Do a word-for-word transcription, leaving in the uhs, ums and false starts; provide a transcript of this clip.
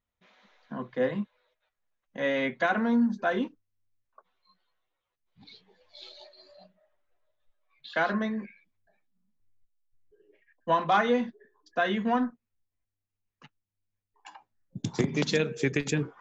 Ok. Eh, Carmen, ¿está ahí? Carmen. Juan Valle, ¿está ahí, Juan? Sí, teacher, sí, teacher.